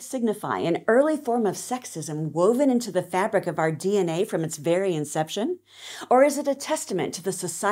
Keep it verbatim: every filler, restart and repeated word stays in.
signify an early form of sexism woven into the fabric of our D N A from its very inception? Or is it a testament to the society